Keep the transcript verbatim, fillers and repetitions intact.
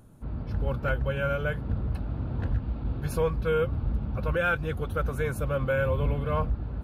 sportágban jelenleg. Viszont hát ami árnyékot vet az én szemembe erre a dologra,